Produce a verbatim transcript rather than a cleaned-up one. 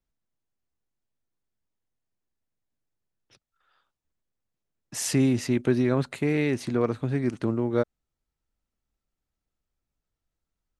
Sí, sí, pues digamos que si logras conseguirte un lugar